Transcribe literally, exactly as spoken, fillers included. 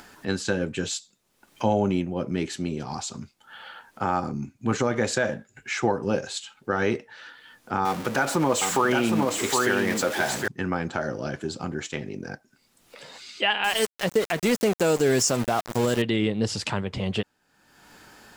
instead of just owning what makes me awesome. Um, which, like I said, short list, right? Um, but that's the most freeing that's the most experience I've had in my entire life, is understanding that. Yeah, I, I, th- I do think, though, there is some validity, and this is kind of a tangent,